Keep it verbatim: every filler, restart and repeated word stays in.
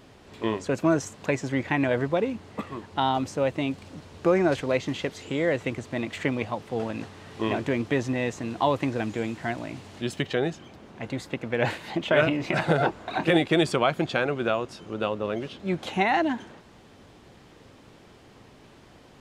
Mm. So it's one of those places where you kind of know everybody. Um, so I think building those relationships here, I think has been extremely helpful in mm. you know, doing business and all the things that I'm doing currently. Do you speak Chinese? I do speak a bit of Chinese. Yeah. Yeah. Can you can you survive in China without without the language? You can.